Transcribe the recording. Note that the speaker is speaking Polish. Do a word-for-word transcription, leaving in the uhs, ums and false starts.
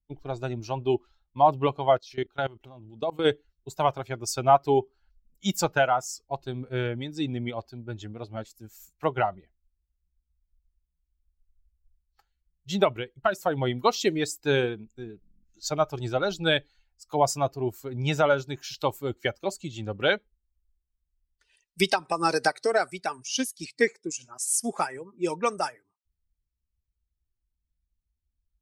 która zdaniem rządu ma odblokować Krajowy Plan Odbudowy. Ustawa trafia do Senatu i co teraz? O tym, między innymi o tym będziemy rozmawiać w tym programie. Dzień dobry Państwa i moim gościem jest senator niezależny z Koła Senatorów Niezależnych Krzysztof Kwiatkowski. Dzień dobry. Witam pana redaktora, witam wszystkich tych, którzy nas słuchają i oglądają.